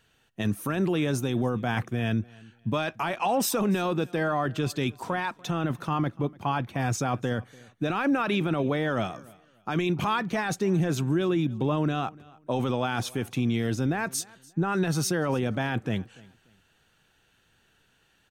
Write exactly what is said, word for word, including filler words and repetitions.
and friendly as they were back then. But I also know that there are just a crap ton of comic book podcasts out there that I'm not even aware of. I mean, podcasting has really blown up over the last fifteen years, and that's not necessarily a bad thing.